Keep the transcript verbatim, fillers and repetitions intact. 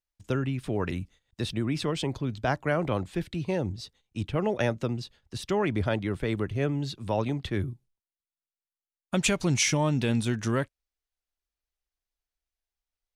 thirty forty. This new resource includes background on fifty hymns, eternal anthems, the story behind your favorite hymns, Volume two. I'm Chaplain Sean Denzer, Director